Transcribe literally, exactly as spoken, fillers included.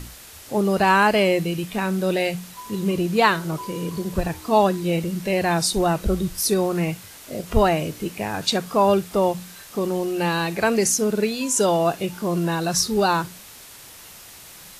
onorare dedicandole il Meridiano, che dunque raccoglie l'intera sua produzione eh, poetica. Ci ha accolto con un grande sorriso e con la sua